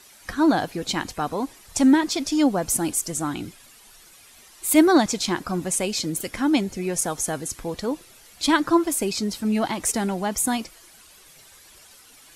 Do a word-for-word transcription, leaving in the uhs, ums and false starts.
color of your chat bubble to match it to your website's design. Similar to chat conversations that come in through your self-service portal, chat conversations from your external website